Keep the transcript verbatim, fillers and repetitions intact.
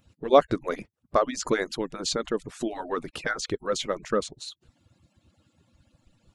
Reluctantly, Bobby's glance went to the center of the floor where the casket rested on trestles.